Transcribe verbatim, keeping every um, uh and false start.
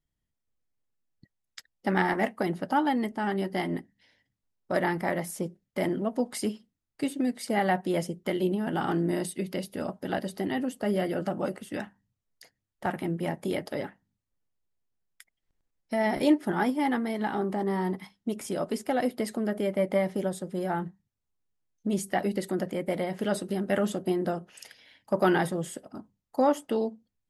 Tämä verkkoinfo tallennetaan, joten voidaan käydä sitten lopuksi kysymyksiä läpi ja sitten linjoilla on myös yhteistyöoppilaitosten edustajia, joilta voi kysyä tarkempia tietoja. Infon aiheena meillä on tänään, miksi opiskella yhteiskuntatieteitä ja filosofiaa, mistä yhteiskuntatieteiden ja filosofian perusopinto kokonaisuus koostuu